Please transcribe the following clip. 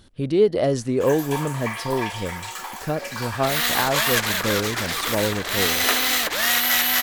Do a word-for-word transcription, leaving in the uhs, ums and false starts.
He did as the old woman had told him, cut the heart out of the bird and swallowed it whole.